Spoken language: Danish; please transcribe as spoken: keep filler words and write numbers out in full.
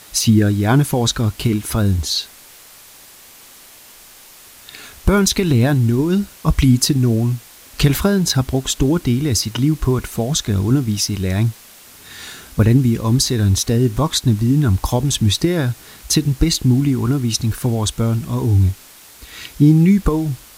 siger hjerneforsker Kjeld Fredens. Børn skal lære noget og blive til nogen. Kjeld Fredens har brugt store dele af sit liv på at forske og undervise i læring. Hvordan vi omsætter en stadig voksende viden om kroppens mysterier til den bedst mulige undervisning for vores børn og unge. I en ny bog,